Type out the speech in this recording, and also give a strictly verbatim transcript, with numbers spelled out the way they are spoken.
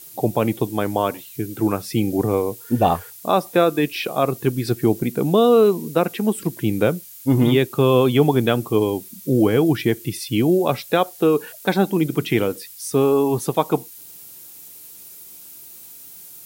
companii tot mai mari într-una singură. Da. Astea, deci, ar trebui să fie oprite. Mă, dar ce mă surprinde uh-huh. e că eu mă gândeam că U E-ul și F T C-ul așteaptă, ca așa unii după ceilalți, să, să facă